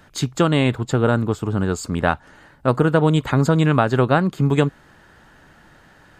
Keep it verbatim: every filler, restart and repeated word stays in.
직전에 도착을 한 것으로 전해졌습니다. 어, 그러다 보니 당선인을 맞으러 간 김부겸